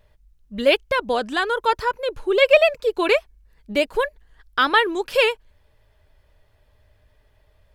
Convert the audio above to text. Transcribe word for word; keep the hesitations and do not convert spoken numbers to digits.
ব্লেডটা বদলানোর কথা আপনি ভুলে গেলেন কী করে? দেখুন, আমার মুখে